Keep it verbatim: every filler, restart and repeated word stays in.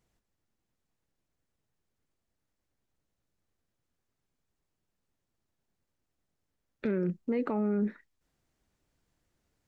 Ừ, mấy con